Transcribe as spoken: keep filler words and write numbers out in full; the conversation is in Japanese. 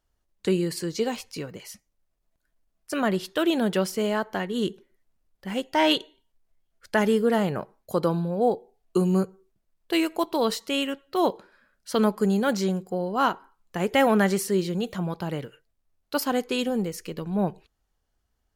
という数字が必要です。つまり一人の女性あたり、だいたい二人ぐらいの子供を産むということをしていると、その国の人口はだいたい同じ水準に保たれるとされているんですけども、